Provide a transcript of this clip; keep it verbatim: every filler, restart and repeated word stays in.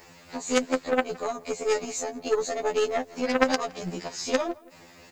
Así electrónicos que se realizan y usan heparina tienen alguna contraindicación.